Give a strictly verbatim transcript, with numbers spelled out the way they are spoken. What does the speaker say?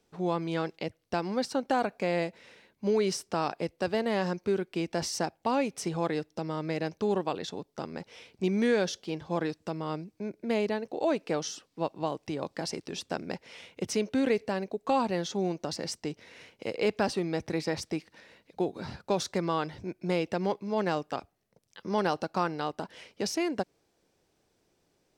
huomioon, että mun mielestä on tärkeää muistaa, että Venäjähän pyrkii tässä paitsi horjuttamaan meidän turvallisuuttamme, niin myöskin horjuttamaan meidän niin kuin oikeusvaltiokäsitystämme. Että siinä pyritään niin kuin kahdensuuntaisesti, epäsymmetrisesti niin kuin koskemaan meitä monelta, monelta kannalta. Ja sen takia